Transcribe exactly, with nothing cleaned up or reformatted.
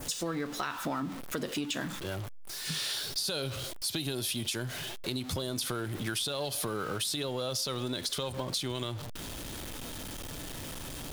for your platform for the future. Yeah. So, speaking of the future, any plans for yourself or, or C L S over the next twelve months you want to